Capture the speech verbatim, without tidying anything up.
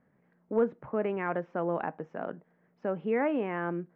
was putting out a solo episode. So here I am